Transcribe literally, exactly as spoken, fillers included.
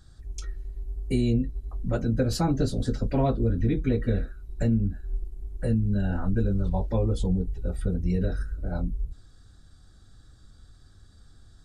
En wat interessant is, ons het gepraat oor drie plekke in, in uh, Handelinge waar Paulus hom moet uh, verdedig. Um,